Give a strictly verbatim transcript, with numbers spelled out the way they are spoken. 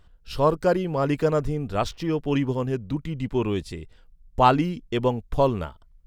সরকারি মালিকানাধীন রাষ্ট্রীয় পরিবহনের দুটি ডিপো রয়েছে, পালি এবং ফলনা।